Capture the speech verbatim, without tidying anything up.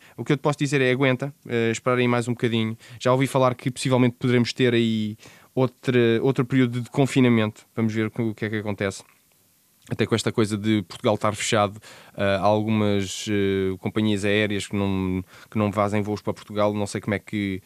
O que eu te posso dizer é aguenta, uh, esperar aí mais um bocadinho. Já ouvi falar que possivelmente poderemos ter aí outro, outro período de confinamento. Vamos ver o que é que acontece. Até com esta coisa de Portugal estar fechado, uh, há algumas uh, companhias aéreas que não, que não fazem voos para Portugal. Não sei como é que